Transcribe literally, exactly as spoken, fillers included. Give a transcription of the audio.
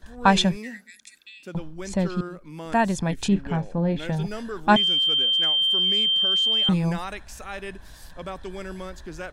I shall... To the winter months, that is my chief consolation. There's a number of reasons for this. Now, for me personally, I'm not excited about the winter months because that